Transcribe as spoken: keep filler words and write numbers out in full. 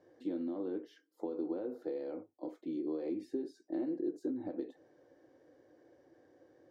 your knowledge for the welfare of the oasis and its inhabitants.